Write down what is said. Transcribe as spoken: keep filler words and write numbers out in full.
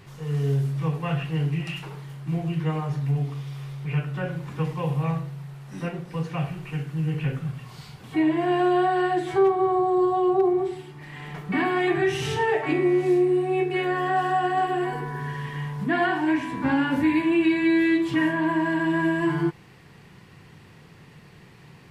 to właśnie dziś mówi do nas Bóg, że ten, kto kocha, ten potrafi cierpliwie czekać. Jezus, najwyższe imię, nasz Zbawiciel.